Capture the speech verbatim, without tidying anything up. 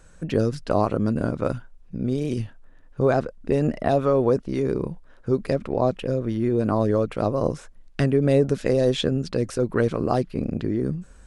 Jove's daughter Minerva, me, who have been ever with you, who kept watch over you in all your troubles, and who made the Phaeacians take so great a liking to you.